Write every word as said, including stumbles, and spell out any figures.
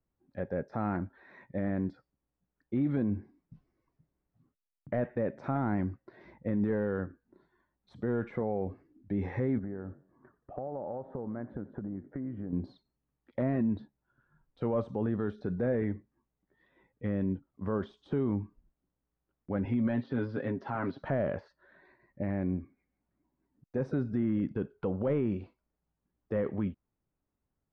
at that time. And even at that time in their spiritual behavior, Paul also mentions to the Ephesians and to us believers today in verse two, when he mentions in times past. And this is the, the, the way that we